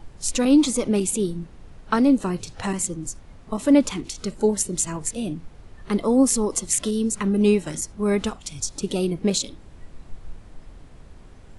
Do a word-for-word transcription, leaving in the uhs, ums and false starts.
Strange as it may seem, uninvited persons often attempted to force themselves in, and all sorts of schemes and maneuvers were adopted to gain admission.